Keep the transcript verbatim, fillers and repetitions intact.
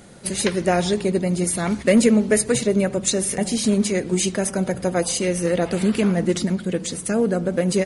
Co się wydarzy, kiedy będzie sam, będzie mógł bezpośrednio poprzez naciśnięcie guzika skontaktować się z ratownikiem medycznym, który przez całą dobę będzie